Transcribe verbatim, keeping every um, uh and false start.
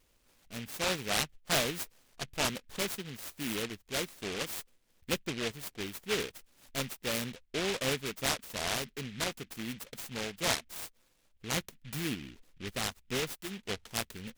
And Salva has, upon pressing the sphere with great force, let the water squeeze through it, and stand all over its outside in multitudes of small drops, like dew, without bursting or cracking